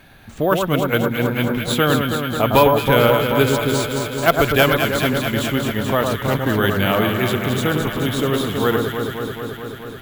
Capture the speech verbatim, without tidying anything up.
enforcement and, and, and concern about uh, this, this epidemic that seems to be sweeping across the country right now is a concern for police services right